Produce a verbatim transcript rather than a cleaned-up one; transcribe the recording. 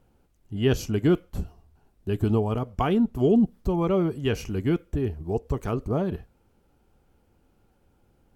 Gjeslegutt. Det kunne være beint vondt å være gjeslegutt i vått og kaldt vær.